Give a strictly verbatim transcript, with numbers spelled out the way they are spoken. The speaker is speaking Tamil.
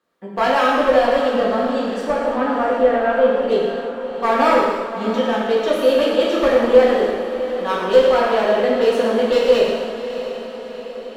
பல ஆண்டுகளாக இந்த வங்கியின் நிஸ்வார்த்தமான வாடிக்கையாளராக இருக்கிறேன். ஆனால் இன்று நான் பெற்ற சேவை ஏற்றுக்கொள்ள முடியாதது. நான் மேற்பார்வையாளரிடம் பேசணும்னு கேட்கிறேன்.